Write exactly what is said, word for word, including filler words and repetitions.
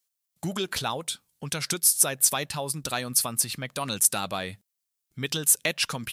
Google Cloud unterstützt seit zweitausenddreiundzwanzig McDonald's dabei, mittels Edge Computing